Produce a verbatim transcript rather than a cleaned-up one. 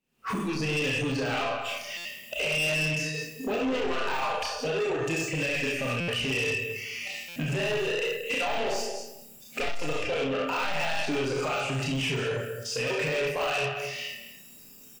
who's in and who's out. And when they were out, when they were disconnected from the kid, then it almost got to the point where I have to, as a classroom teacher, say, okay, fine.